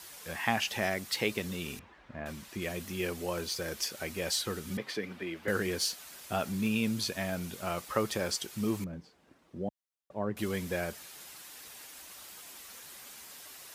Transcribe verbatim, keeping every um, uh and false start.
uh, hashtag take a knee. And the idea was that, I guess, sort of mixing the various uh, memes and uh, protest movements, one arguing that